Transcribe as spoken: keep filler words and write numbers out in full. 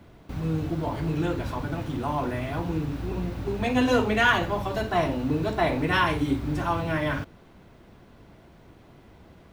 มึงกูบอกให้มึงเลิกกับเขาไปตั้งกี่รอบแล้วมึงมึงมึงแม่งก็เลิกไม่ได้เพราะเขาจะแต่งมึงก็แต่งไม่ได้อีกมึงจะเอายังไงอ่ะ